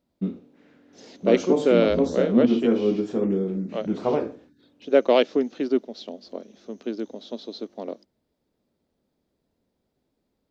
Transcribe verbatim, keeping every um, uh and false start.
Mmh. Bah, Bah, je pense écoute, que euh, maintenant, c'est à ouais, nous ouais, je de suis, faire, de je- faire le, ouais, le travail. je suis d'accord, il faut une prise de conscience. Ouais, il faut une prise de conscience sur ce point-là.